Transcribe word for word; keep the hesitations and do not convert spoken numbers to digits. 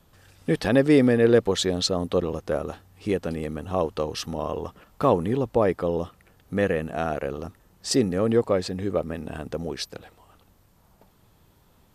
Nyt hänen viimeinen leposiansa on todella täällä Hietaniemen hautausmaalla, kauniilla paikalla, meren äärellä. Sinne on jokaisen hyvä mennä häntä muistelemaan.